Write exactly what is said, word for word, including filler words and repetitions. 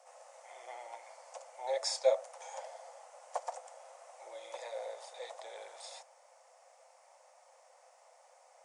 Next up, we have a div